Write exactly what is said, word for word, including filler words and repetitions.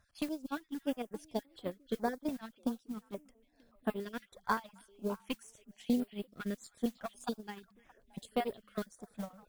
She was not looking at the sculpture, probably not thinking of it. Her large eyes were fixed dreamily on a streak of sunlight which fell across the floor.